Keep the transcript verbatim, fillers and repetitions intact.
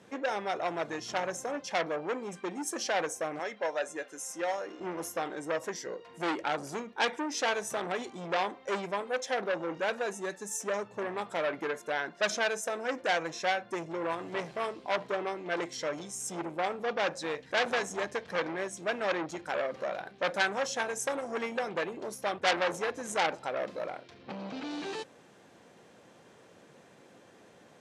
به عمل آمده شهرستان چرداول نیز به لیست شهرستان‌هایی با وضعیت سیاه این استان اضافه شد. وی افزود اکنون شهرستان‌های ایلام، ایوان و چرداول در وضعیت سیاه کرونا قرار گرفتند و شهرستان‌های دردشهر، دهلوران، مهران، آبدانان، ملکشاهی، سیروان و بدره در وضعیت قرمز و نارنجی قرار دارند و تنها شهرستان هلیلان در این استان در وضعیت زرد قرار دارد.